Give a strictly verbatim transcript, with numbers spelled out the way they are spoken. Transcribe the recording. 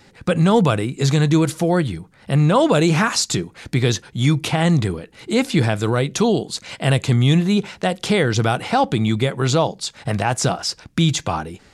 But nobody is going to do it for you. And nobody has to, because you can do it if you have the right tools and a community that cares about helping you get results. And that's us, Beachbody.